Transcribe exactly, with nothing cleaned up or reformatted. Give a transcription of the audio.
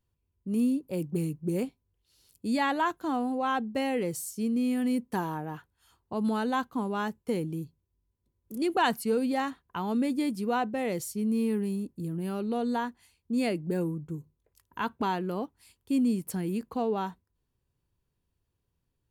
ní ẹ̀gbẹ̀ẹ̀gbẹ́. Ìyá alákàn wá bẹ̀rẹ̀ sí ní rìn tààrà, ọmọ alákàn wá tẹ̀lé. Nígbà tí ó yá, àwọn méjèèjì wá bẹ̀rẹ̀ sí ní rin ìrìn ọlọ́lá ní ẹ̀gbẹ́ odò. Àpàlọ́, kí ni ìtàn yìí kọ́ wa?